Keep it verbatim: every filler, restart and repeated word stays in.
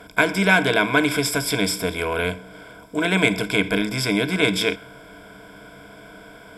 al di là della manifestazione esteriore, un elemento che per il disegno di legge